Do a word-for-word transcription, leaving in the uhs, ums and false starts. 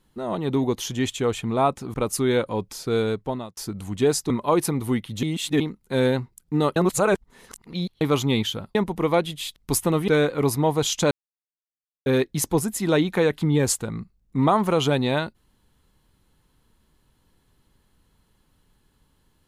No, niedługo trzydzieści osiem lat, pracuje od e, ponad dwudziestu, ojcem dwójki dzieci. E, no, i najważniejsze, chciałem poprowadzić, postanowiłem tę rozmowę szczerze e, i z pozycji laika, jakim jestem. Mam wrażenie,